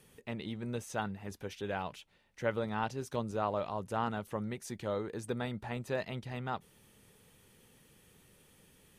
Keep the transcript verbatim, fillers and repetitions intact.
and even the sun has pushed it out. Traveling artist Gonzalo Aldana from Mexico is the main painter and came up